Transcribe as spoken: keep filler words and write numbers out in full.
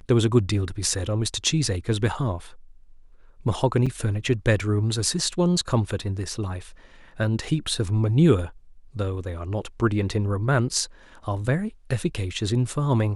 There was a good deal to be said on Mister Cheesacre's behalf. Mahogany-furnitured bedrooms assist one's comfort in this life, and heaps of manure, though they are not brilliant in romance, are very efficacious in farming.